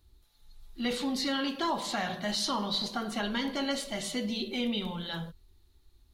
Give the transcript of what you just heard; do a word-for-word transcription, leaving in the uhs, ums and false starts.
Le funzionalità offerte sono sostanzialmente le stesse di eMule.